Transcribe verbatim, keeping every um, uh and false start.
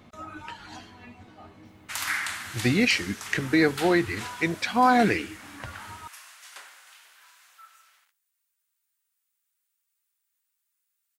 The issue can be avoided entirely.